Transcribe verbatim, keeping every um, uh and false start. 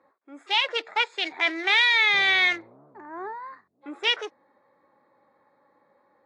نسيتي تخشي الحمام. اه نسيتي